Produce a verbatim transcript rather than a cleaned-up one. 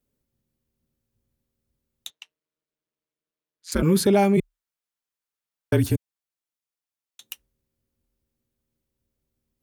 Sanusi Lami sarkin